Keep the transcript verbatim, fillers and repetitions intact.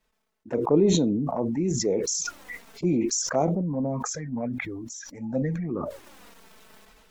The collision of these jets heats carbon monoxide molecules in the nebula.